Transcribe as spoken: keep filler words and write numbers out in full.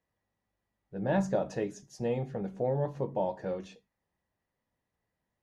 The mascot takes its name from the former football coach.